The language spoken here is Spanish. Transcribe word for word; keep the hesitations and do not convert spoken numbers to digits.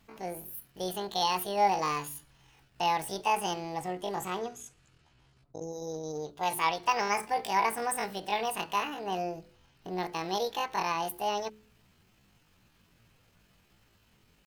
pues dicen que ha sido de las peorcitas en los últimos años. Y pues ahorita nomás porque ahora somos anfitriones acá en el en Norteamérica para este año